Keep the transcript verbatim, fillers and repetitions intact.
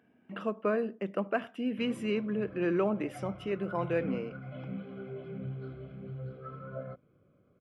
La nécropole est en partie visible le long des sentiers de randonnée.